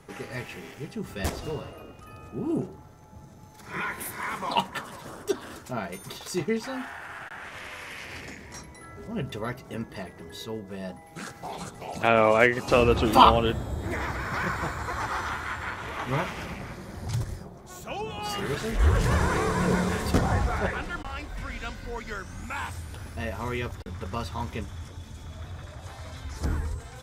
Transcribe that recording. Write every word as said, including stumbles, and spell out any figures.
Okay, actually, you're too fast. Go away. Ooh. Oh. Alright, seriously? I want to direct impact him so bad. Oh, I can tell that's what Fuck. you wanted. What? Seriously? Undermine freedom for your master. Hey, hurry up, the bus honking.